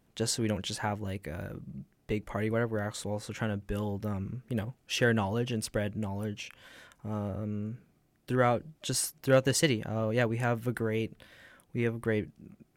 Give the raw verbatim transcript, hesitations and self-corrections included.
just so we don't just have like a big party, whatever. We're also, also trying to build, um, you know, share knowledge and spread knowledge um, throughout just throughout the city. Oh, uh, yeah, we have a great, we have a great